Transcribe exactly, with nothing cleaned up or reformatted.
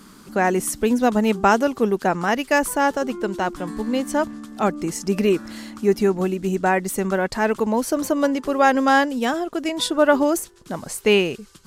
Alice स्प्रिङ्समा भने बादलको लुका मारीका साथ अधिकतम तापक्रम पुग्नेछ अडतिस डिग्री। यो थियो भोलि बिहिबार डिसेम्बर अठारको मौसम सम्बन्धी पूर्वानुमान। यहाँहरूको दिन शुभ रहोस्। नमस्ते।